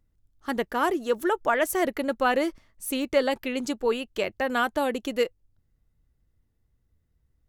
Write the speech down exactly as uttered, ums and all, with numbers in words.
அந்த கார் எவ்ளோ பழசா இருக்குன்னு பாரு, சீட் எல்லாம் கிழிஞ்சு போயி கெட்ட நாத்தம் அடிக்குது.